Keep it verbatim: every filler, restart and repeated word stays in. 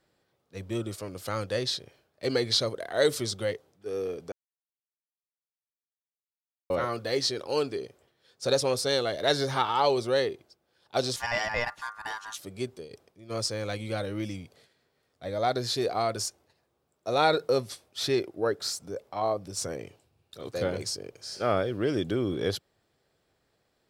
they build it from the foundation. They making sure the earth is great, the, the right. foundation on there. So that's what I'm saying. Like, that's just how I was raised. I just forget that. You know what I'm saying? Like, you got to really, like, a lot of shit, all this, a lot of shit works the, all the same. Okay. If that makes sense. No, it really do. It's